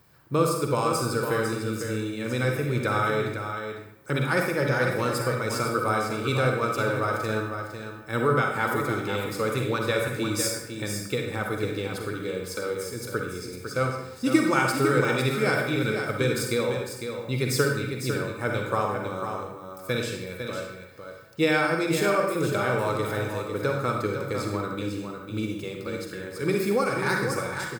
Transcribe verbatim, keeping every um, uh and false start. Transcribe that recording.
Most of the bosses are fairly easy. I mean, I think we died. I mean, I think I died once, but my son revived me. He died once, I revived him. And we're about halfway through the game, so I think one death apiece and getting halfway through the game is pretty good. So it's it's pretty easy. So you can blast through it. I mean, if you have even a, a bit of skill, you can certainly you know have no problem uh, finishing it. But yeah, I mean, show up for the dialogue if anything, but don't come to it because you want a meaty, meaty gameplay experience. I mean, if you want to hack and slash,